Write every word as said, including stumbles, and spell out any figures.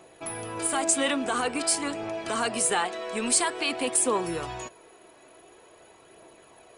Saçlarım daha güçlü, daha güzel, yumuşak ve ipeksi oluyor.